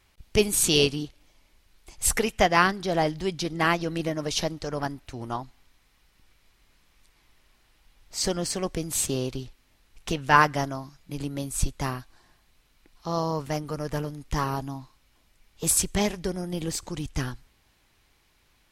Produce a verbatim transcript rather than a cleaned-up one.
Pensieri, scritta da Angela il due gennaio millenovecentonovantuno. Sono solo pensieri che vagano nell'immensità, oh, vengono da lontano e si perdono nell'oscurità.